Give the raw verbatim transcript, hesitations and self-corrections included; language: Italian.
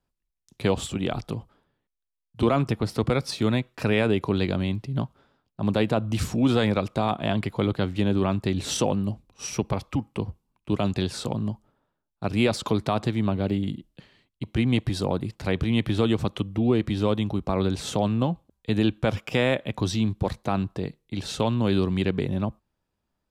che ho studiato, durante questa operazione crea dei collegamenti, no? La modalità diffusa in realtà è anche quello che avviene durante il sonno, soprattutto durante il sonno. Riascoltatevi magari i primi episodi. Tra i primi episodi ho fatto due episodi in cui parlo del sonno e del perché è così importante il sonno e dormire bene, no?